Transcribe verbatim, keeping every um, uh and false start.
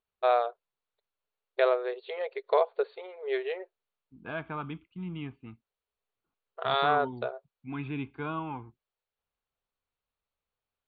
Ah, aquela verdinha que corta assim, miudinho? É aquela bem pequenininha assim. Dá para Ah, o tá. manjericão.